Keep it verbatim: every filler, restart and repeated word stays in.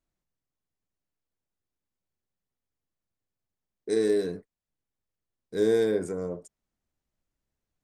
É, é, exato.